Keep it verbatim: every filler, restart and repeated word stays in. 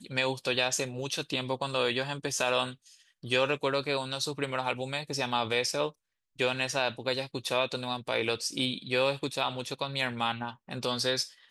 me gustó ya hace mucho tiempo cuando ellos empezaron. Yo recuerdo que uno de sus primeros álbumes que se llama Vessel, yo en esa época ya escuchaba Tony One Pilots y yo escuchaba mucho con mi hermana. Entonces